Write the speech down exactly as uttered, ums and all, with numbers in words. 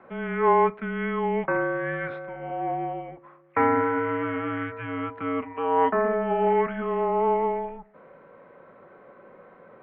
Fiat Christo, Rei di eterna gloria.